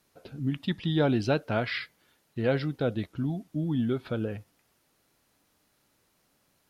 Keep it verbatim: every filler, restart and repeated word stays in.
multiplia les attaches et ajouta des clous où il le fallait.